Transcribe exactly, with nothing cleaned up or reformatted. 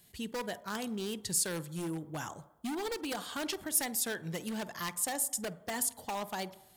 people that I need to serve you well. You want to be one hundred percent certain that you have access to the best qualified